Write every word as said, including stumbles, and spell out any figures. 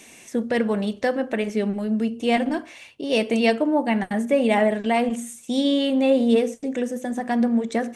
Súper bonito, me pareció muy, muy tierno y he tenido como ganas de ir a verla al cine y eso, incluso están sacando muchas